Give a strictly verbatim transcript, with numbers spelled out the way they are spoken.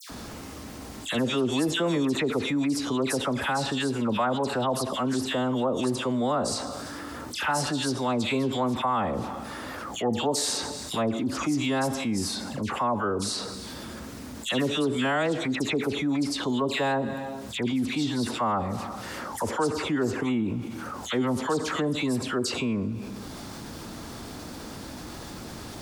And if it was wisdom, we would take a few weeks to look at some passages in the Bible to help us understand what wisdom was. Passages like James one five, or books like Ecclesiastes and Proverbs. And if it was marriage, we could take a few weeks to look at maybe Ephesians five, or First Peter three, or even First Corinthians thirteen.